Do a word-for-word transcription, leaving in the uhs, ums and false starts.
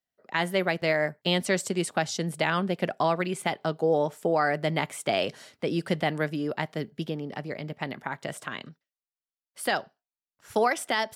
as they write their answers to these questions down, they could already set a goal for the next day that you could then review at the beginning of your independent practice time. So, four steps